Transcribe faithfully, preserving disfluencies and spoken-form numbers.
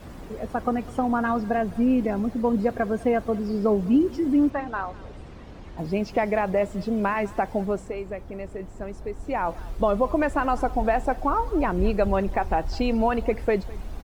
essa conexão Manaus-Brasília. Muito bom dia para você e a todos os ouvintes e internautas. A gente que agradece demais estar com vocês aqui nessa edição especial. Bom, eu vou começar a nossa conversa com a minha amiga Mônica Tati. Mônica, que foi